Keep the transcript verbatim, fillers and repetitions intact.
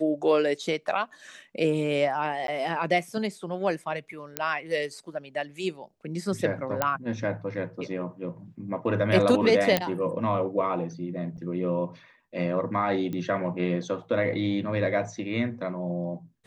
Google, eccetera, e adesso nessuno vuole fare più online, eh, scusami, dal vivo, quindi sono certo, sempre online. Certo, certo, sì, ovvio. Ma pure da me al lavoro invece... identico, no, è uguale, sì, identico. Io eh, ormai diciamo che soprattutto i nuovi ragazzi che entrano